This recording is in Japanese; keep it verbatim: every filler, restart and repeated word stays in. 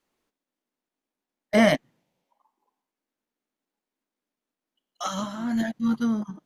ええ。ああ、なるほど。